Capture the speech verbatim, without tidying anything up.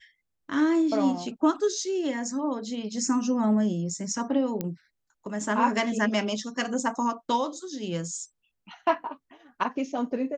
Ai, gente, Pronto. quantos dias, Rô, de, de São João aí? Assim, só para eu começar a organizar Aqui, minha mente, que eu quero dançar forró todos os dias. aqui são trinta